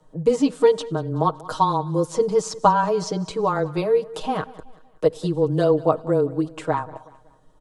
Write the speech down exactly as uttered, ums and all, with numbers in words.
Busy Frenchman Montcalm will send his spies into our very camp, but he will know what road we travel.